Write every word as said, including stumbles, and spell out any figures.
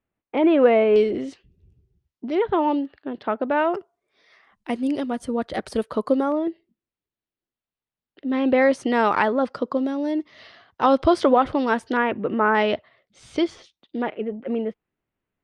Anyways, do you know what I'm gonna talk about? I think I'm about to watch an episode of CoComelon. Am I embarrassed? No, I love CoComelon. I was supposed to watch one last night, but my sis, my I mean the